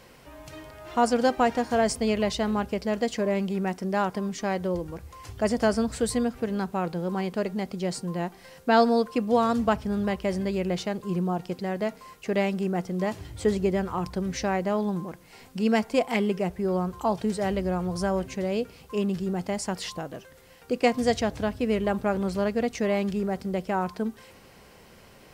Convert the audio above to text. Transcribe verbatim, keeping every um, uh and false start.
Hazırda paytaxt ərazisində yerləşən marketlərdə çörəyin qiymətində artım müşahidə olunmur. Qazetazın xüsusi müxbirinin apardığı monitorinq nəticəsində məlum olub ki, bu an Bakının mərkəzində yerləşən iri marketlərdə çörəyin qiymətində sözügedən artım müşahidə olunmur. Qiyməti əlli qəpik olan altı yüz əlli qramlıq zavod çörəyi eyni qiymətə satışdadır. Diqqətinizə çatdıraq ki, verilən proqnozlara görə çörəyin qiymətindəki artım